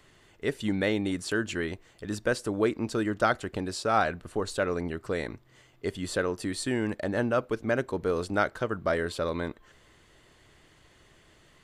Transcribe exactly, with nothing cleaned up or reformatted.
If you may need surgery, it is best to wait until your doctor can decide before settling your claim. If you settle too soon and end up with medical bills not covered by your settlement,